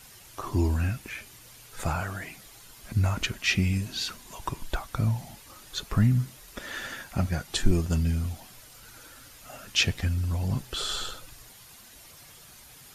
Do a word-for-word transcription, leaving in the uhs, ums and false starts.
Cool Ranch, Fiery, Nacho Cheese, Loco Taco, Supreme. I've got two of the new uh, chicken roll-ups.